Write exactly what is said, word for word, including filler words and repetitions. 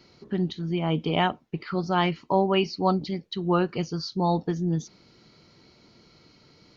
open to the idea because I've always wanted to work as a small business.